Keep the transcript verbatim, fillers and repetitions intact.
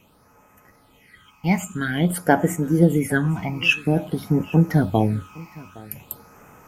Erstmals gab es in dieser Saison einen sportlichen Unterbau.